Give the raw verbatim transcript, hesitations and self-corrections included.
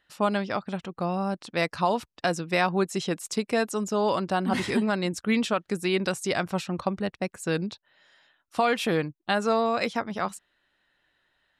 Vorhin habe ich auch gedacht, oh Gott, wer kauft, also wer holt sich jetzt Tickets und so. Und dann habe ich irgendwann den Screenshot gesehen, dass die einfach schon komplett weg sind. Voll schön. Also ich habe mich auch